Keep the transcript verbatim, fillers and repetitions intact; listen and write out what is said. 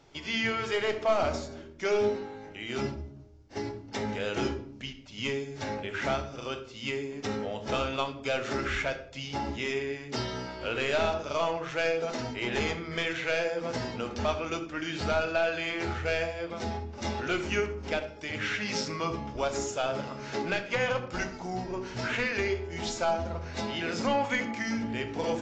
Il dit et les passes, que Dieu, quelle pitié, les charretiers ont un langage châtillé. Les harengères et les mégères ne parlent plus à la légère. Le vieux catéchisme poissard n'a guère plus cours chez les hussards. Ils ont vécu des profs